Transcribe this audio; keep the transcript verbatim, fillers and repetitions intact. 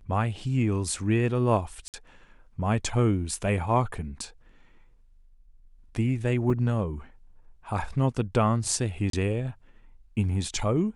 My heels reared aloft, my toes they hearkened. Thee they would know. Hath not the dancer his ear in his toe?